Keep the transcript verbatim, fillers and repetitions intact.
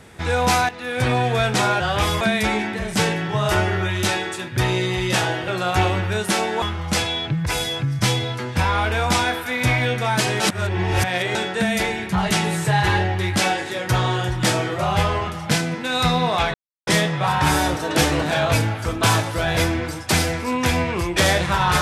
Do I do when my love way? Does it worry you to be alone? Love is the one. How do I feel by the day to day? Are you sad because you're on your own? No, I get by with a little help from my friends. Mm, get high.